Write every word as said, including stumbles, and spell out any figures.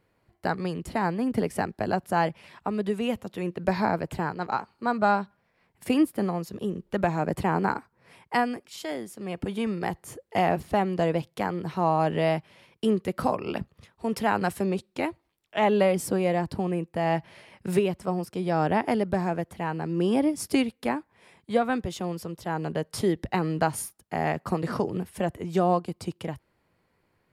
min träning till exempel. Att så här, ja men du vet att du inte behöver träna va? Man bara, finns det någon som inte behöver träna? En tjej som är på gymmet eh, fem dagar i veckan har eh, inte koll. Hon tränar för mycket. Eller så är det att hon inte vet vad hon ska göra. Eller behöver träna mer styrka. Jag var en person som tränade typ endast eh, kondition. För att jag tycker att